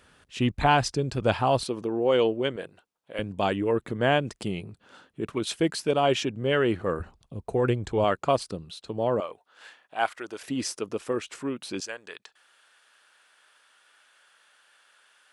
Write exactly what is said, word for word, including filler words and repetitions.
She passed into the house of the royal women, and by your command, king, it was fixed that I should marry her, according to our customs, tomorrow, after the feast of the first fruits is ended.